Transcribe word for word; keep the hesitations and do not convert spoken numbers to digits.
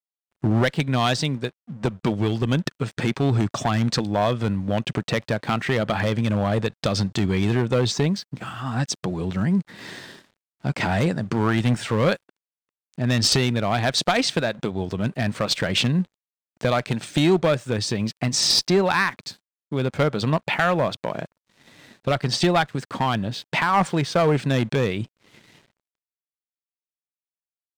recognizing that the bewilderment of people who claim to love and want to protect our country are behaving in a way that doesn't do either of those things. Ah, oh, that's bewildering. Okay, and then breathing through it, and then seeing that I have space for that bewilderment and frustration, that I can feel both of those things and still act with a purpose. I'm not paralyzed by it. That I can still act with kindness, powerfully so if need be.